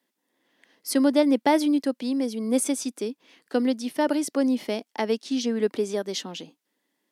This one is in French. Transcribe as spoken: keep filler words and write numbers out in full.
Ce modèle n'est pas une utopie, mais une nécessité, comme le dit Fabrice Bonifay, avec qui j'ai eu le plaisir d'échanger.